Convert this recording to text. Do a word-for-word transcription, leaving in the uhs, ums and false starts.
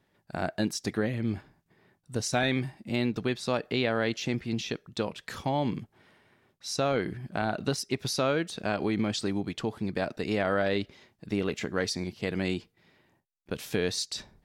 uh, Instagram the same, and the website e r a championship dot com. So, uh, this episode, uh, we mostly will be talking about the E R A, the Electric Racing Academy, but first,